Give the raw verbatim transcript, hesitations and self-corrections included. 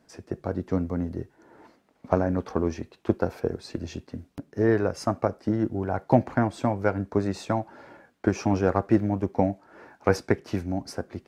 C'était pas du tout une bonne idée. Voilà une autre logique, tout à fait aussi légitime. Et la sympathie ou la compréhension vers une position peut changer rapidement de camp, respectivement s'applique